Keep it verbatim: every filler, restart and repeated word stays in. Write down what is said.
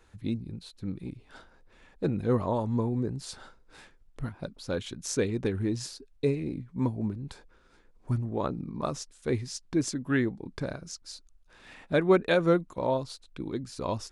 convenience to me. And there are moments, perhaps I should say there is a moment, when one must face disagreeable tasks, at whatever cost to exhaust